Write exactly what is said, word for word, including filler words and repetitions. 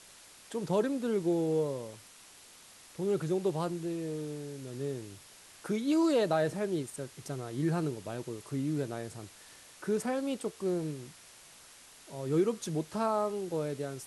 좀 덜 힘들고 돈을 그 정도 받으면은 그 이후에 나의 삶이 있, 있잖아. 일하는 거 말고 그 이후에 나의 삶. 그 삶이 조금 어, 여유롭지 못한 거에 대한